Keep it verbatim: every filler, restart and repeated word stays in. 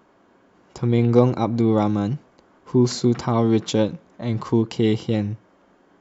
Temenggong Abdul Rahman Hu Tsu Tau Richard and Khoo Kay Hian